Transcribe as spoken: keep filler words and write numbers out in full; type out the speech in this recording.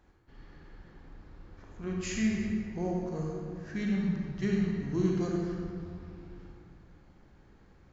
включи окко фильм день выборов